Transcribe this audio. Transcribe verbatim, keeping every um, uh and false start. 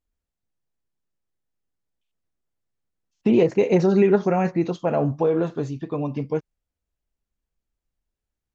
Sí, es que esos libros fueron escritos para un pueblo específico en un tiempo